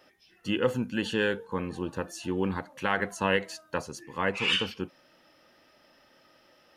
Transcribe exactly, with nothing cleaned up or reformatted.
Die öffentliche Konsultation hat klar gezeigt, dass es breite Unterstützung